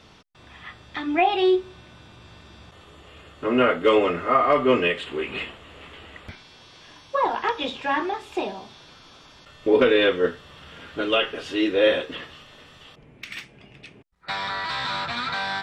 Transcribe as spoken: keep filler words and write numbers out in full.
I'm ready. I'm not going. I'll, I'll go next week. Well, I'll just drive myself. Whatever. I'd like to see that.